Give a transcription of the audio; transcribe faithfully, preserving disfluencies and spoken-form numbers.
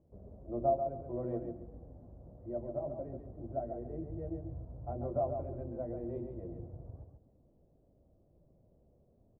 Nosaltres plorem. Si a vosaltres us agredeixen, a nosaltres ens agredeixen.